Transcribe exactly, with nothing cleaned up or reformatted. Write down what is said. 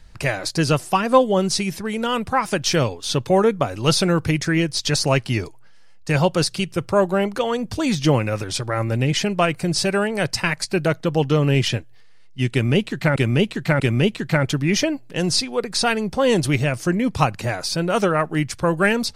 Cast is a five oh one c three nonprofit show supported by listener patriots just like you. To help us keep the program going, please join others around the nation by considering a tax-deductible donation. You can make your con- can make your con- can make your contribution and see what exciting plans we have for new podcasts and other outreach programs